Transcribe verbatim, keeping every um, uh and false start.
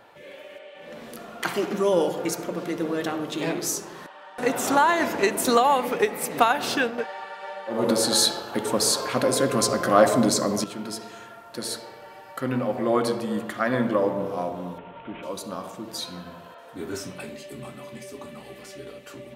I think raw is probably the word I would use. Yeah. It's life, it's love, it's passion. Aber das ist etwas, hat also etwas Ergreifendes an sich und das, das können auch Leute, die keinen Glauben haben, durchaus nachvollziehen. Wir wissen eigentlich immer noch nicht so genau, was wir da tun.